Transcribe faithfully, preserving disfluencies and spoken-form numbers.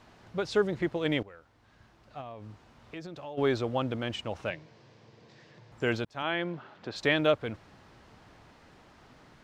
But serving people anywhere um, isn't always a one-dimensional thing. There's a time to stand up and